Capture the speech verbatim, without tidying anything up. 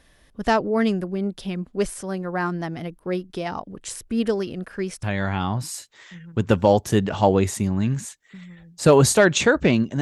Without warning, the wind came whistling around them in a great gale, which speedily increased the entire house mm-hmm. with the vaulted hallway ceilings. Mm-hmm. So it would start chirping, and